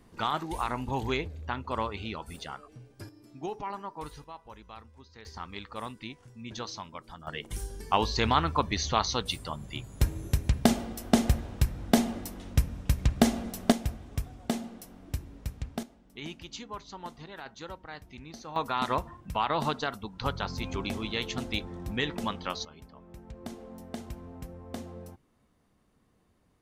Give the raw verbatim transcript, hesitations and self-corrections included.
गाँव आरंभ हुए तांकर एही अभियान। गोपालन करुथुबा परिवार को से सामिल करती निज संगठन रे आउ सेमानक विश्वास जितंती। एही किछि वर्ष मध्यरे राज्यर प्राय तीन सौ गाँवर बारह हजार दुग्ध चाषी जोड़ी होई जाइछंती मिल्क मंत्र सहित।